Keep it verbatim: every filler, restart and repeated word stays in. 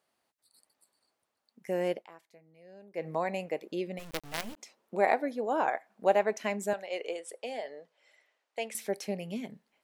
Good afternoon, good morning, good evening, good night, wherever you are, whatever time zone it is in. Thanks for tuning in.